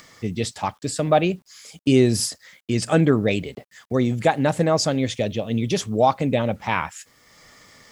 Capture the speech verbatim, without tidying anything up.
to just talk to somebody is, is underrated, where you've got nothing else on your schedule and you're just walking down a path